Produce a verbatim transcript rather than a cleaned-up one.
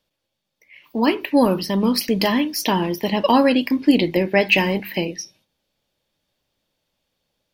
White dwarfs are mostly dying stars that have already completed their red giant phase.